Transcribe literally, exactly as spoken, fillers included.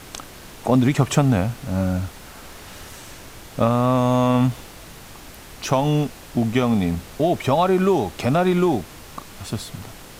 건들이 겹쳤네. 에. 어, 정우경님, 오 병아리 룩, 개나리 룩 하셨습니다.